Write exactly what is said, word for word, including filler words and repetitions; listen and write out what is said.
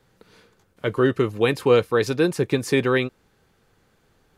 A group of Wentworth residents are considering